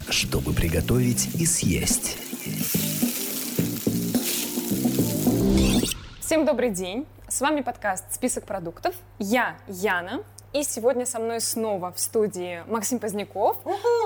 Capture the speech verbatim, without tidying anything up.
чтобы приготовить и съесть. Всем добрый день! С вами подкаст «Список продуктов». Я Яна. И сегодня со мной снова в студии Максим Поздняков.